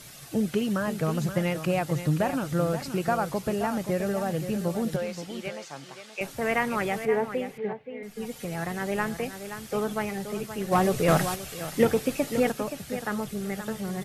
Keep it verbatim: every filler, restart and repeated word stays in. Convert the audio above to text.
Un clima al que vamos a tener que acostumbrarnos, lo explicaba Coppel, la meteoróloga del tiempo punto es, Irene Santa. Este verano haya sido así, es decir, que de ahora en adelante todos vayan a ser igual o peor. Lo que sí que es cierto es que estamos inmersos en una